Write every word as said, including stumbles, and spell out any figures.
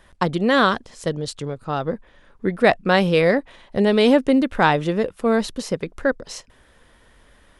"I do not," said Mister Micawber, "regret my hair, and I may have been deprived of it for a specific purpose."